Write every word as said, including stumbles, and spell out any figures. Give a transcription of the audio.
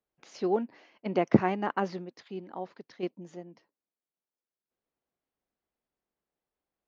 Aktion, in der keine Asymmetrien aufgetreten sind.